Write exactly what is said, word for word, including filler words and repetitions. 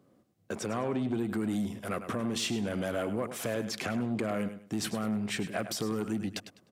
It's an oldie but a goodie, and I promise you, no matter what fads come and go, this one should absolutely be t-